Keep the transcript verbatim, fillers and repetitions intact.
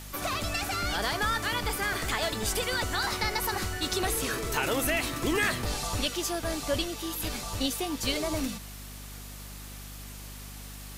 ただいま。新田さん頼りにしてるわよ。旦那様行きますよ。頼むぜみんな。劇場版トリニティセブンにせんじゅうななねん